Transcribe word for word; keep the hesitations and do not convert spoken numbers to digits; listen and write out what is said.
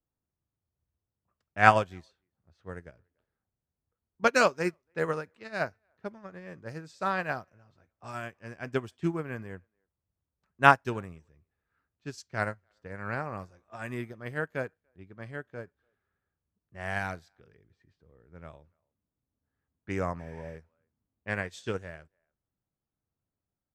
Allergies. I swear to God. But no, they, they were like, yeah, come on in. They had a sign out. And I was like, all right. And, and there was two women in there not doing anything. Just kind of standing around. And I was like, oh, I need to get my hair cut. I need to get my hair cut. Nah, I'll just go to the A B C store. Then I'll be on my way. And I should have.